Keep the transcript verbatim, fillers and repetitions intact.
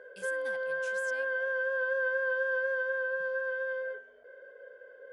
Isn't that interesting?